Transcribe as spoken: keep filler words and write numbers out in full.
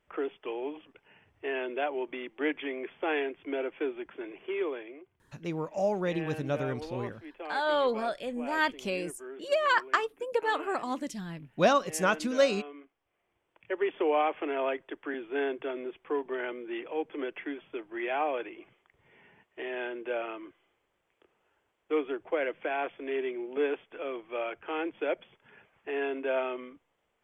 crystals, and that will be Bridging Science, Metaphysics, and Healing. They were already and, with another uh, employer. We'll oh, well, in that case, yeah, I think about her all the time. Well, it's and, not too late. Um, every so often I like to present on this program the ultimate truths of reality. And um, those are quite a fascinating list of uh, concepts. And um,